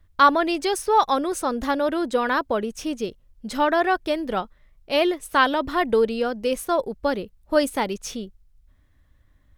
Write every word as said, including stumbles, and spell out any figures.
ଆମ ନିଜସ୍ୱ ଅନୁସନ୍ଧାନରୁ ଜଣାପଡ଼ିଛି ଯେ ଝଡ଼ର କେନ୍ଦ୍ର ଏଲ୍ ସାଲଭାଡୋରୀୟ ଦେଶ ଉପରେ ହୋଇସାରିଛି ।